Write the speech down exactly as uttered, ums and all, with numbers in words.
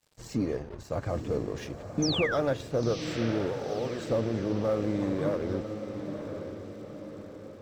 მცირე საქართველოში. იმ ქვეყანაში, სადაც ორი სამი ჟურნალი არის